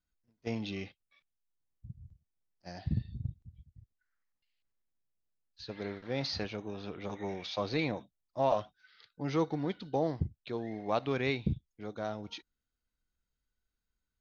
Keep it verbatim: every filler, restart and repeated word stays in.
Entendi. É. Sobrevivência, jogo, jogo sozinho? Ó, um jogo muito bom que eu adorei jogar. ulti-